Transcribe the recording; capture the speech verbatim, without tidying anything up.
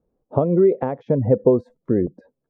Hungry Action Hippo's fruit.